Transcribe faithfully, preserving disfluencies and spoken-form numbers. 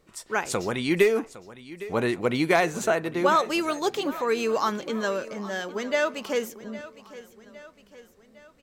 Right. So what do you do? So what do you do? What do, what do you guys decide to do? Well, we were looking for you on in the in the window because